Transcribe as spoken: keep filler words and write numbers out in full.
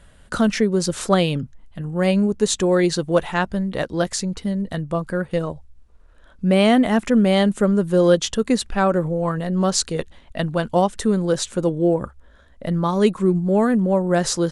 country was aflame and rang with the stories of what happened at Lexington and Bunker Hill. Man after man from the village took his powder horn and musket and went off to enlist for the war, and Molly grew more and more restless